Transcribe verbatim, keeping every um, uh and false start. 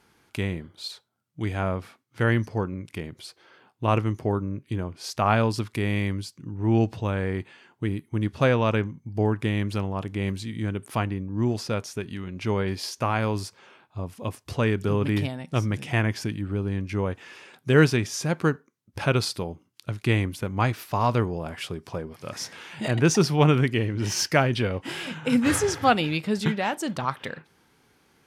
games. We have very important games, a lot of important, you know, styles of games, rule play. We, when you play a lot of board games and a lot of games, you, you end up finding rule sets that you enjoy, styles of, of playability, mechanics. of mechanics that you really enjoy. There is a separate pedestal of games that my father will actually play with us. And this is one of the games, is Skyjo. This is funny because your dad's a doctor.